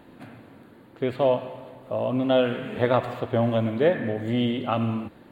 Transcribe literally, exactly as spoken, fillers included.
그래서 어느 날 배가 아파서 병원 갔는데 뭐 위, 암